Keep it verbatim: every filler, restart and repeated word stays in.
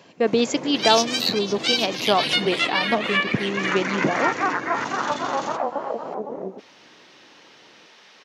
you're basically down to looking at jobs which are not going to pay you really well.